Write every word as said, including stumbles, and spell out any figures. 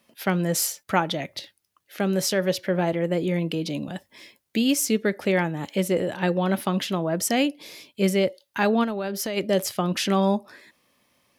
from this project, from the service provider that you're engaging with. Be super clear on that. Is it, I want a functional website? Is it, I want a website that's functional